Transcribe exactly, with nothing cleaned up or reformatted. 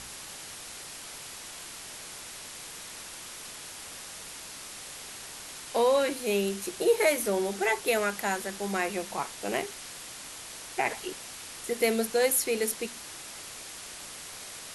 Ô, gente, em resumo, para que uma casa com mais de um quarto, né? Pra quê? Se temos dois filhos pequenos.